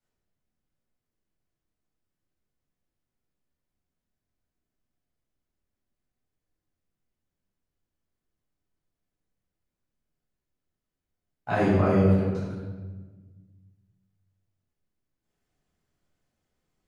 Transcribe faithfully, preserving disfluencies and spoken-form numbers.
ايوه ايوه فهمتك.